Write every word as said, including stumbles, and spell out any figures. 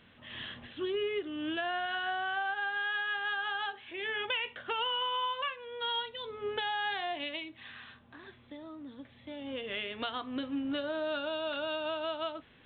Sweet love, hear me calling on your name. I feel the same, I'm in love.